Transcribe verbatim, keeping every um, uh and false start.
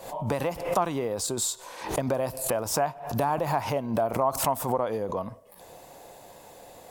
berättar Jesus en berättelse där det här händer rakt framför våra ögon.